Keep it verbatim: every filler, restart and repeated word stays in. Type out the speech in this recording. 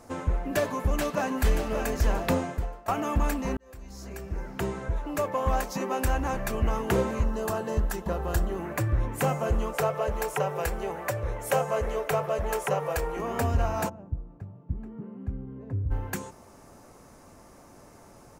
Sabanyo, sabanyo, sabanyo, sabanyo, sabanyo, sabanyora.